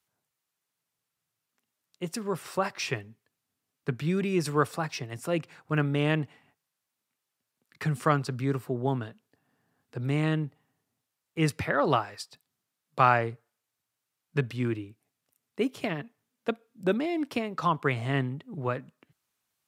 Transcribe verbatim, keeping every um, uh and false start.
it's a reflection. The beauty is a reflection. It's like when a man confronts a beautiful woman. The man is paralyzed by the beauty. They can't, the, the man can't comprehend what